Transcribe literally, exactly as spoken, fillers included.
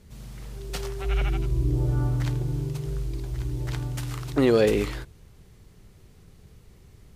Anyway.